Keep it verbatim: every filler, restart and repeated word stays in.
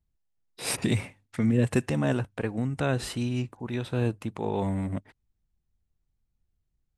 Sí, pues mira, este tema de las preguntas así curiosas de tipo